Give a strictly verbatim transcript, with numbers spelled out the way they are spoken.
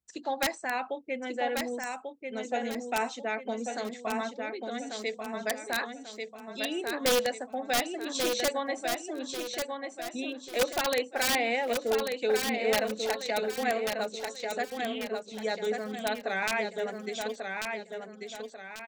que conversar, porque nós que éramos, conversar, porque nós, nós fazíamos parte da comissão de formatura, então a gente teve que conversar, e no meio dessa conversa, a gente chegou nesse assunto, chegou nesse assunto, eu falei pra ela, eu falei que eu era muito chateada com ela, eu era muito chateada com ela, e há dois anos atrás, ela me deixou atrás, ela me deixou atrás.